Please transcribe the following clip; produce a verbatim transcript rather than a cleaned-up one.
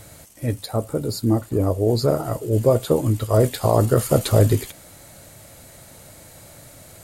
Etappe des Maglia Rosa eroberte und drei Tage verteidigte.